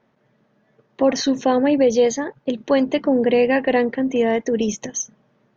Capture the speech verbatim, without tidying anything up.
Por su fama y belleza, el puente congrega gran cantidad de turistas.